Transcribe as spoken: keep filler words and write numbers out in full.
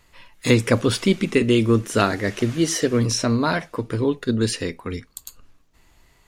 È il capostipite dei Gonzaga che vissero in San Marco per oltre due secoli.